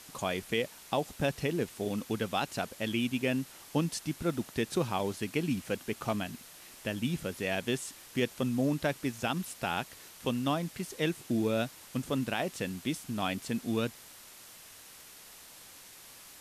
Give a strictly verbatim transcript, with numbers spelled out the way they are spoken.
Käufe auch per Telefon oder WhatsApp erledigen und die Produkte zu Hause geliefert bekommen. Der Lieferservice wird von Montag bis Samstag von neun bis elf Uhr und von dreizehn bis neunzehn Uhr